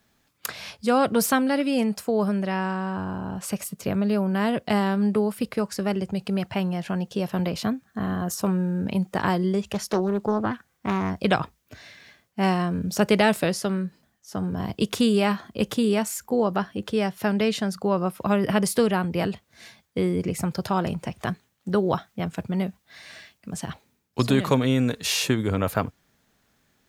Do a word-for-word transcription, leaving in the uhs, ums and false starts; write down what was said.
Ja, då samlade vi in tvåhundrasextiotre miljoner. Då fick vi också väldigt mycket mer pengar från IKEA Foundation, som inte är lika stor gåva idag. Så att det är därför som, som IKEA, IKEAs gåva, IKEA Foundations gåva hade större andel i liksom totala intäkten då jämfört med nu, kan man säga. Och du kom in tjugohundrafem?